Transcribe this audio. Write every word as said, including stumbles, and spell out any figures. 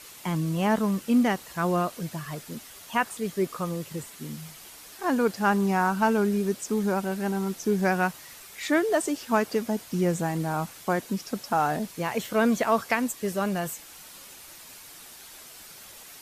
Ernährung in der Trauer unterhalten. Herzlich willkommen, Christine. Hallo Tanja, hallo liebe Zuhörerinnen und Zuhörer. Schön, dass ich heute bei dir sein darf. Freut mich total. Ja, ich freue mich auch ganz besonders.